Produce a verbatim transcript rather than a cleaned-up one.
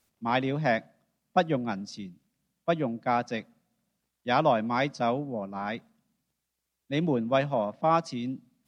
買了吃，不用銀錢，不用價值，也來買酒和奶。你們為何花錢